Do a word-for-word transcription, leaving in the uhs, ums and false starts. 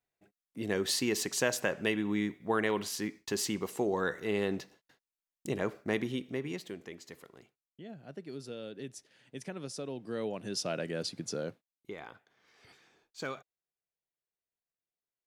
you know, see a success that maybe we weren't able to see to see before, and you know, maybe he maybe he is doing things differently. Yeah, I think it was a it's it's kind of a subtle grow on his side, I guess you could say. Yeah. So